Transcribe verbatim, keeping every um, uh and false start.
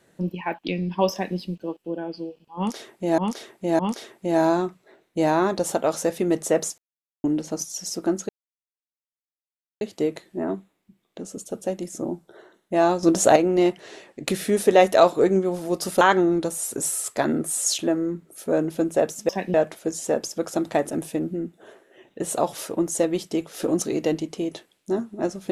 die hat ihren Haushalt nicht im Griff oder so, ne? Ja, Ja, ja, ja. ja, ja, das hat auch sehr viel mit Selbst zu tun. Das hast, das hast du ganz richtig, ja. Das ist tatsächlich so. Ja, so das eigene Gefühl vielleicht auch irgendwo wo zu versagen, das ist ganz schlimm für, ein- für ein Ist halt nicht. Selbstwert, für das Selbstwirksamkeitsempfinden. Ist auch für uns sehr wichtig, für unsere Identität. Ne? Also